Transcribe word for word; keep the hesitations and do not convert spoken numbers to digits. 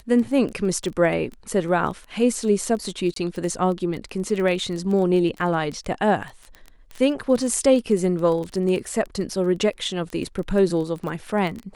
"Then think, Mister Bray," said Ralph, hastily substituting for this argument considerations more nearly allied to earth. "Think what a stake is involved in the acceptance or rejection of these proposals of my friend.